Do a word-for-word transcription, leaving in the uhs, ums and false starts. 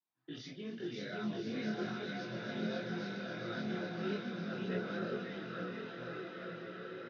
El siguiente diagrama muestra a las localidades en un radio de de